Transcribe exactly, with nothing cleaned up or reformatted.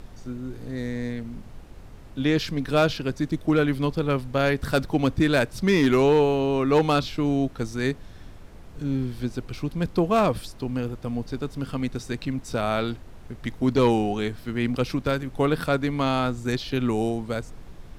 לי יש מגרש שרציתי כולה לבנות עליו בית חד קומתי לעצמי, לא, לא משהו כזה, וזה פשוט מטורף. זאת אומרת, אתה מוצא את עצמך מתעסק עם צה"ל, ופיקוד העורף, ועם רשות, כל אחד עם הזה שלו, ואז